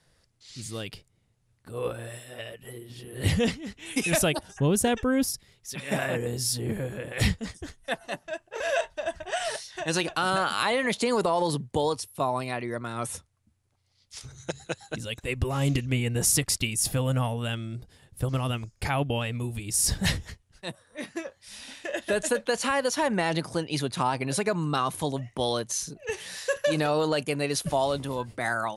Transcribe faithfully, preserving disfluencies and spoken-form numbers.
He's like, go ahead. It's like, what was that, Bruce? He's like, it's like, uh, I understand with all those bullets falling out of your mouth. He's like, they blinded me in the sixties, filming all them, filming all them cowboy movies. That's that's how that's how I imagine Clint Eastwood talking. It's like a mouthful of bullets, you know, like, and they just fall into a barrel.